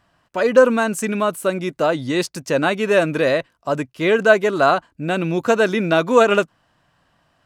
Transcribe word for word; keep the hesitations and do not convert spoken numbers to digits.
Spider man ಸಿನ್ಮಾದ್ ಸಂಗೀತ ಎಷ್ಟ್ ಚೆನಾಗಿದೆ ಅಂದ್ರೆ ಅದ್ ಕೇಳ್ದಾಗೆಲ್ಲ ನನ್ ಮುಖದಲ್ಲಿ ನಗು ಅರಳತ್.